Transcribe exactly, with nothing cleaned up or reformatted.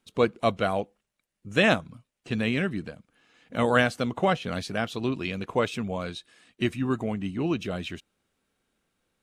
but about them. Can they interview them or ask them a question? I said, absolutely. And the question was, if you were going to eulogize yourself,